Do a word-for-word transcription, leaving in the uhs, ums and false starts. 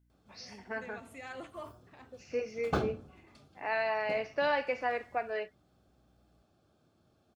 Demasiado. Sí, sí, sí. Ah, esto hay que saber cuándo